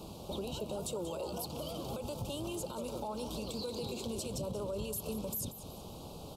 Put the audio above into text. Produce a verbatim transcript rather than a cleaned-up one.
করি, সেটা হচ্ছে oils. But the thing is, আমি অনেক ইউটিউবার থেকে শুনেছি যাদের অয়েলি স্কিন, বাট